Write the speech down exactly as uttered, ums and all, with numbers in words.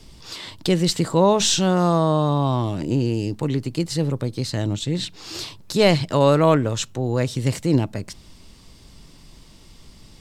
Και δυστυχώς η πολιτική της Ευρωπαϊκής Ένωσης και ο ρόλος που έχει δεχτεί να παίξει